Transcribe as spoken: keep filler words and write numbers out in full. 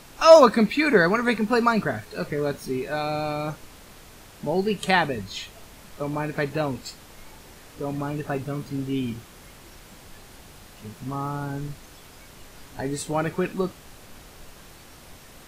Oh, a computer! I wonder if I can play Minecraft. Okay, let's see. Uh, moldy cabbage. Don't mind if I don't. Don't mind if I don't indeed. Okay, come on. I just want to quit look.